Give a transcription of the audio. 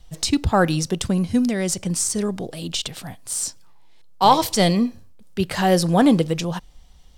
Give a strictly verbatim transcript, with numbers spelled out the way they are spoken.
two parties between whom there is a considerable age difference. Often because one individual